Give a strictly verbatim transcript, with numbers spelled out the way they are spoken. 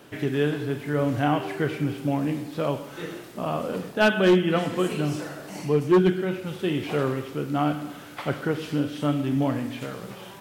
It is at your own house Christmas morning, so uh, that way you don't put no. We'll do the Christmas Eve service, but not a Christmas Sunday morning service.